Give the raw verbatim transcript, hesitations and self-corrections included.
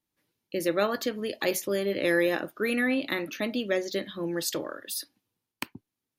is a relatively isolated area of greenery and trendy resident home restorers.